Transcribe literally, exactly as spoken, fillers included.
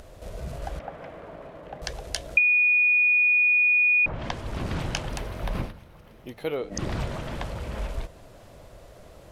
You could have...